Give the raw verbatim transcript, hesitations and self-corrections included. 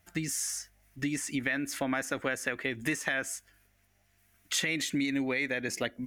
these these events for myself where I say, okay, this has changed me in a way that is like